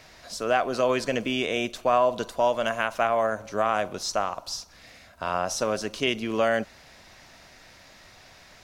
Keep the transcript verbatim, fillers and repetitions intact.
So that was always going to be a twelve to twelve and a half hour drive with stops. Uh, so as a kid, you learn